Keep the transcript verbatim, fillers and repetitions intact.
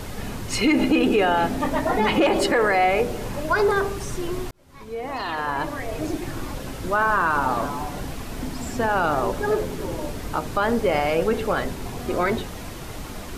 to the uh, manta ray. Why not see? Yeah. Wow. So, a fun day. Which one? The orange?